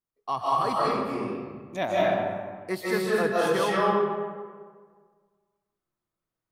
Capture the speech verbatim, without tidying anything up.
A hype game? Yeah. yeah. It's just, it's just a, a chill...